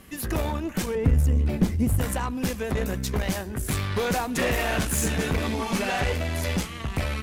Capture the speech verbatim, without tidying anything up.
He's going crazy. He says I'm living in a trance, but I'm dancing in the moonlight.